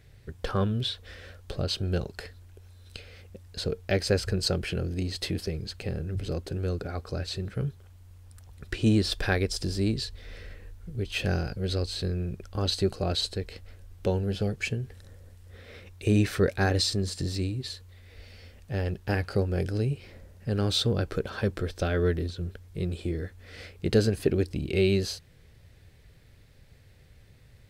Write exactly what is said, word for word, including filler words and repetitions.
or Tums plus milk. So excess consumption of these two things can result in milk alkali syndrome. P is Paget's disease, which uh, results in osteoclastic bone resorption. A for Addison's disease and acromegaly. And also I put hyperthyroidism in here. It doesn't fit with the A's.